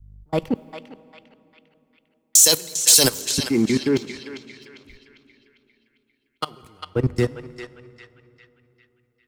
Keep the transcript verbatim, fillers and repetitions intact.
Like, like, like, seventy percent of Steam users LinkedIn.